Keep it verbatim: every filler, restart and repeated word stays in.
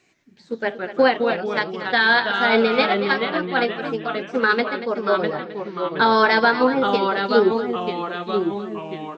súper fuerte, fuerte, o sea, que está, o sea, en enero estaba en cuarenta y cinco aproximadamente por dólar. Ahora vamos en ciento quince.